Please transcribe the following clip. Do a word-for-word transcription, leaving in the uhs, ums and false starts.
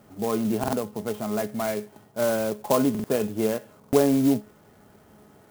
but in the hand of profession, like my uh, colleague said here, when you